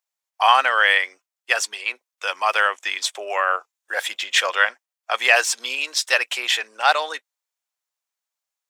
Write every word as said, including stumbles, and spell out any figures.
honoring Yasmin, the mother of these four refugee children, of Yasmin's dedication not only